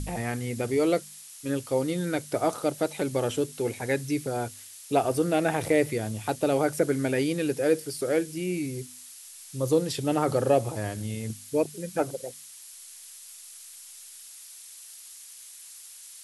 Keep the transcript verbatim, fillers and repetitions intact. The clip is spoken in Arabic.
يعني ده بيقول لك من القوانين انك تأخر فتح الباراشوت والحاجات دي، فلا اظن انا هخاف يعني، حتى لو هكسب الملايين اللي اتقالت في السؤال دي ما اظنش ان انا هجربها يعني، برضه انت هتجربها.